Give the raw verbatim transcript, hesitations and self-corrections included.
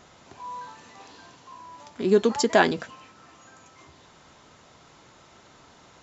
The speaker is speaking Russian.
ютуб титаник